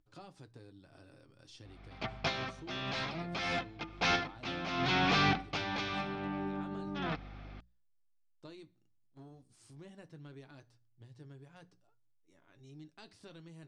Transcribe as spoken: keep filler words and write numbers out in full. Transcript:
ثقافة الشركة عمل. طيب وفي مهنة المبيعات، مهنة المبيعات يعني من أكثر مهن